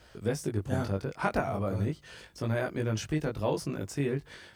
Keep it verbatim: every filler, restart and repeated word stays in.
Weste gepennt ja. hatte. Hat er aber ja. nicht, sondern er hat mir dann später draußen erzählt,